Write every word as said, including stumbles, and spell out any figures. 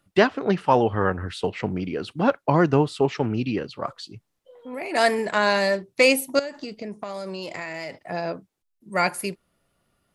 definitely follow her on her social medias. What are those social medias, Roxy? Right. On uh, Facebook, you can follow me at uh, Roxy